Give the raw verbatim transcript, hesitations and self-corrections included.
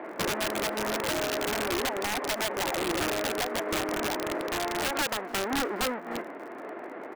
Mình nghĩ rằng nó sẽ đem lại những cái bất động sản. Rất là đồng ý nội dung.